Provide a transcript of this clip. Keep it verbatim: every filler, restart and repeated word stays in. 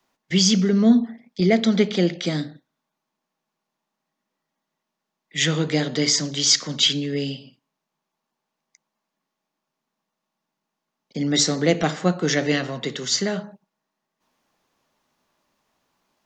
Visiblement, il attendait quelqu'un. Je regardais sans discontinuer. Il me semblait parfois que j'avais inventé tout cela.